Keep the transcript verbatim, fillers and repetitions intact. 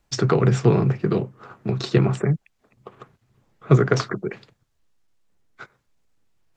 とか俺そうなんだけど、もう聞けません。恥ずかしくて。